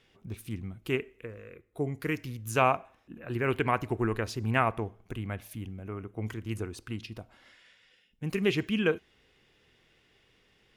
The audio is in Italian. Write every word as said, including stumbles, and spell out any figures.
del film, che eh, concretizza a livello tematico quello che ha seminato prima il film, lo, lo concretizza, lo esplicita. Mentre invece Peele